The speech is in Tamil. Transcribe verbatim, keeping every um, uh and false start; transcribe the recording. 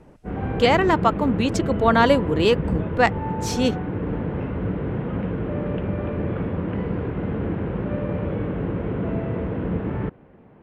கேரளா பக்கம் பீச்சுக்கு போனாலே ஒரே குப்பை. சீ.